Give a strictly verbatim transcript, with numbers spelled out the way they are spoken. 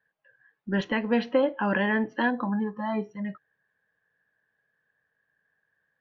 Besteak beste, Aurrerantzean komunitatea izeneko.